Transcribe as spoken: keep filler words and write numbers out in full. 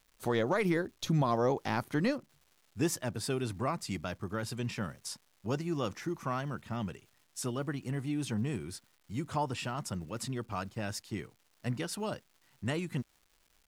for you right here tomorrow afternoon. This episode is brought to you by Progressive Insurance. Whether you love true crime or comedy, celebrity interviews or news, you call the shots on what's in your podcast queue. And guess what? Now you can